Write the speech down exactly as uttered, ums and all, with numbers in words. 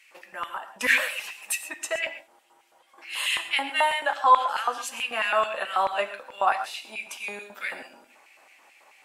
not do anything today. And then I'll, I'll just hang out and I'll like watch YouTube and